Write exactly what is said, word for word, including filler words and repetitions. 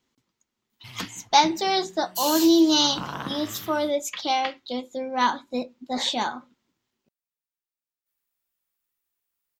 Spencer is the only name used for this character throughout the, the show.